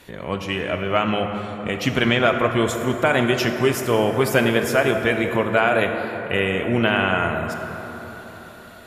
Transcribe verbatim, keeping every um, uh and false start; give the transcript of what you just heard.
Oggi avevamo, eh, ci premeva proprio sfruttare invece questo, questo anniversario per ricordare eh, una